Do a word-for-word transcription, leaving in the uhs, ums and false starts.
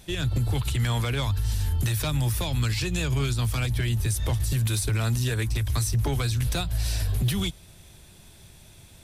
Un concours qui met en valeur des femmes aux formes généreuses. Enfin, l'actualité sportive de ce lundi avec les principaux résultats du week-end.